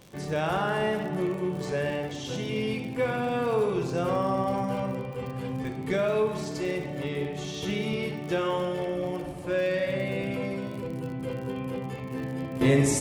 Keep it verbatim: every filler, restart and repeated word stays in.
Time moves and she goes on. The ghost in you, she don't fade. In